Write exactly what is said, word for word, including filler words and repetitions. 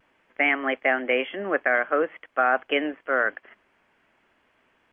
Family Foundation with our host, Bob Ginsberg.